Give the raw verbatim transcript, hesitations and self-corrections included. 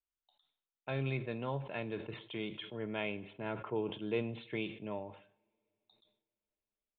Only the north end of the street remains, now called Lynn Street North.